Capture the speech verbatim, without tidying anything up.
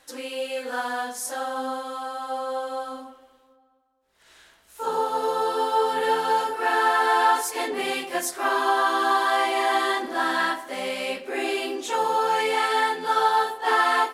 we love so. Photographs can make us cry and laugh, they bring joy and love back.